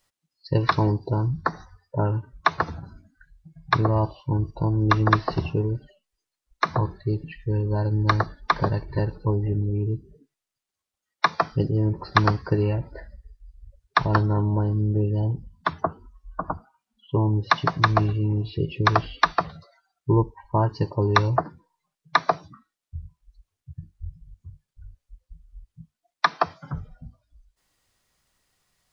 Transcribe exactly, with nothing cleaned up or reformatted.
Sel fontan, Load fontan yüzümüzü seçiyoruz. Ortaya çıkıyor. Verme karakter oyuncumu girip Element kısmından create ardından Minder'den son çıkma yüzümüzü seçiyoruz. Loop parça kalıyor.